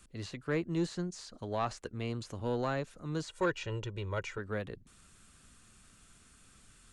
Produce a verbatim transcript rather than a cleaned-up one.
It is a great nuisance, a loss that maims the whole life, a misfortune to be much regretted.